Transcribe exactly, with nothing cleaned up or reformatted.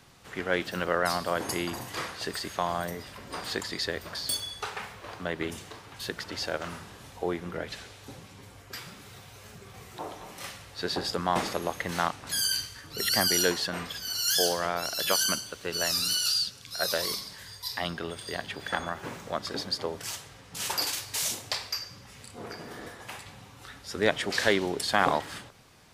rating of around I P sixty-five, sixty-six, maybe sixty-seven or even greater. So this is the master locking nut, which can be loosened for uh, adjustment of the lens at the angle of the actual camera once it's installed. So the actual cable itself